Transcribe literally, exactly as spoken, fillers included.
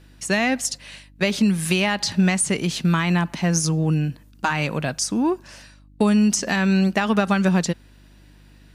selbst, welchen Wert messe ich meiner Person bei oder zu. Und ähm, darüber wollen wir heute